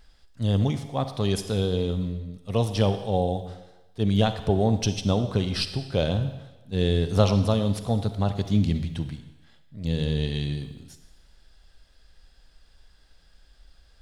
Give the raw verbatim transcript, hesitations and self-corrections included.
Mój wkład to jest rozdział o tym, jak połączyć naukę i sztukę, zarządzając content marketingiem B dwa B.